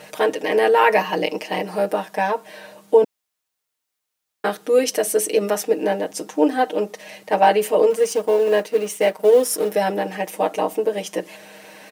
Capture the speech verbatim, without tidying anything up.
Brand in einer Lagerhalle in Kleinheubach gab. Und nach durch, dass das eben was miteinander zu tun hat. Und da war die Verunsicherung natürlich sehr groß und wir haben dann halt fortlaufend berichtet.